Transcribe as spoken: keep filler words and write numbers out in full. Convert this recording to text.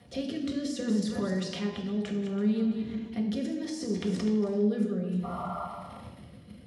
Take him to the servants' quarters, Captain Ultramarine, and give him a suit of the royal livery.